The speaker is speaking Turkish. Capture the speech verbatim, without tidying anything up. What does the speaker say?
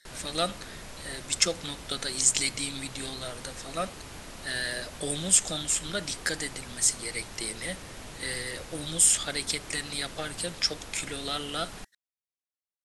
falan e, birçok noktada izlediğim videolarda falan e, omuz konusunda dikkat edilmesi gerektiğini, e, omuz hareketlerini yaparken çok kilolarla